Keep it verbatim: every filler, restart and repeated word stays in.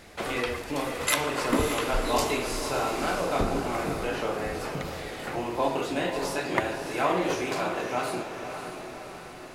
Konkursu mērķis sekmēt jauniešu I K T prasmi